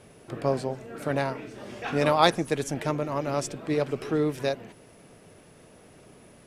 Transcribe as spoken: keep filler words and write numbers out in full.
proposal for now. You know, I think that it's incumbent on us to be able to prove that